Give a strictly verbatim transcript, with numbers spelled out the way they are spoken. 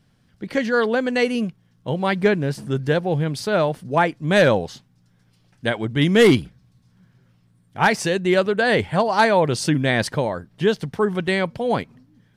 Because you're eliminating, oh my goodness, the devil himself, white males. That would be me. I said the other day, hell, I ought to sue NASCAR just to prove a damn point.